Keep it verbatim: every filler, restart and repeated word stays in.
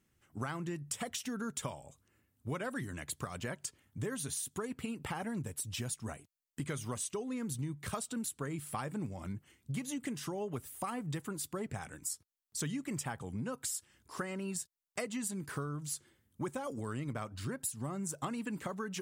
Rounded, textured, or tall, whatever your next project, there's a spray paint pattern that's just right. Because Rust-Oleum's new Custom Spray five in one gives you control with five different spray patterns. So you can tackle nooks, crannies, edges, and curves without worrying about drips, runs, uneven coverage,